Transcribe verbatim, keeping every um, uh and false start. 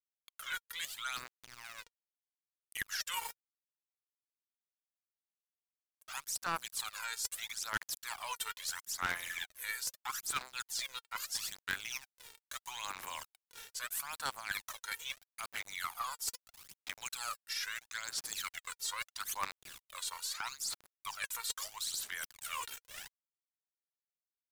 glücklich landen im Sturm. Hans Davidson heißt, wie gesagt, der Autor dieser Zeilen. Er ist achtzehnhundertsiebenundachtzig in Berlin geboren worden. Sein Vater war ein kokainabhängiger Arzt, die Mutter schöngeistig und überzeugt davon, dass aus Hans noch etwas Großes werden würde.